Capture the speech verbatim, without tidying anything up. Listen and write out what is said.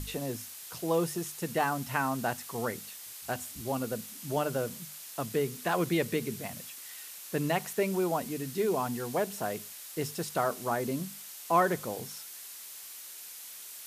is closest to downtown, that's great. That's one of the one of the a big that would be a big advantage. The next thing we want you to do on your website is to start writing articles